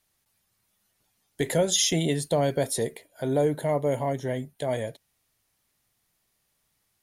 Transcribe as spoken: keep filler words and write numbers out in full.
Because she is diabetic, a low carbohydrate diet